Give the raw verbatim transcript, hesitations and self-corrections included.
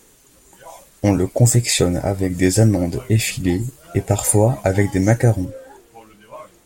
On le confectionne avec des amandes effilées et parfois avec des macarons.